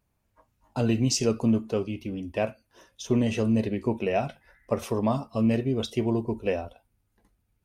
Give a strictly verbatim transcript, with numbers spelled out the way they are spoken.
En l'inici del conducte auditiu intern s'uneix al nervi coclear per formar el nervi vestíbulococlear.